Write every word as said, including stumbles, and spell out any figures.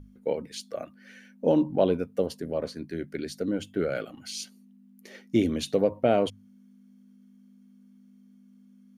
lähtökohdistaan, on valitettavasti varsin tyypillistä myös työelämässä. Ihmiset ovat pääosin